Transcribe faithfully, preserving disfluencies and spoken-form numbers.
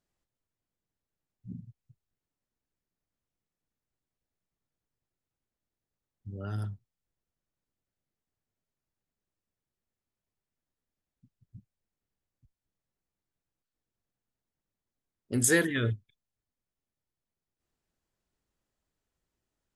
Wow. ¿En serio?